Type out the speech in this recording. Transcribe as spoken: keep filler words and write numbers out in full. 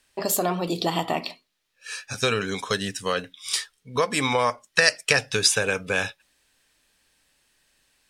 Köszönöm, hogy itt lehetek. Hát örülünk, hogy itt vagy. Gabi, ma te kettős szerepbe